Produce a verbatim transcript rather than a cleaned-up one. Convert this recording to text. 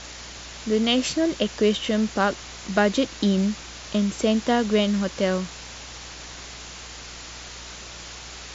the National Equestrian Park, Budget Inn and Santa Grand Hotel.